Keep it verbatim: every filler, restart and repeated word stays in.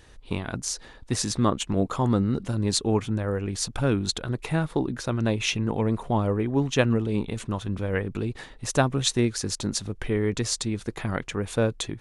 He adds, "This is much more common than is ordinarily supposed, and a careful examination or inquiry will generally, if not invariably, establish the existence of a periodicity of the character referred to.